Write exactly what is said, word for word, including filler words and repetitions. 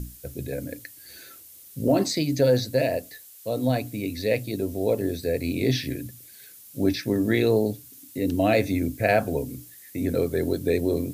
epidemic. Once he does that, unlike the executive orders that he issued, which were real, in my view, pablum, you know, they were, they were